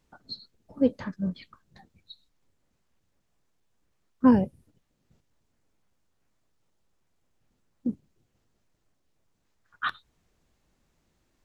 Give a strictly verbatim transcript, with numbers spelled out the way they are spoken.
すごい楽しかったです。はい。うん。